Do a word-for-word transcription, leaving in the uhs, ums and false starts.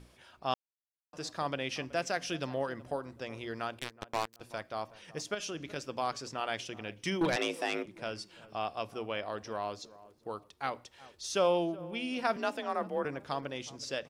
Um, this combination, that's actually the more important thing here, not getting the box effect off, especially because the box is not actually going to do anything because uh, of the way our draws worked out. So we have nothing on our board in a combination set